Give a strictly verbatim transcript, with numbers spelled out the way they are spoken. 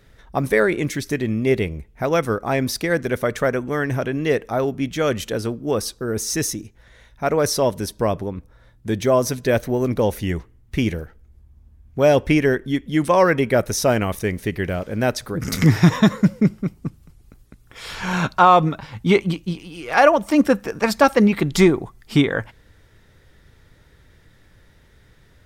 I'm very interested in knitting. However, I am scared that if I try to learn how to knit, I will be judged as a wuss or a sissy. How do I solve this problem? The jaws of death will engulf you. Peter. Well, Peter, you, you've already got the sign-off thing figured out, and that's great. um, you, you, you, I don't think that th- there's nothing you could do here.